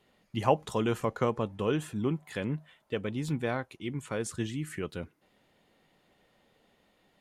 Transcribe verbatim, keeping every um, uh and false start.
Die Hauptrolle verkörpert Dolph Lundgren, der bei diesem Werk ebenfalls Regie führte.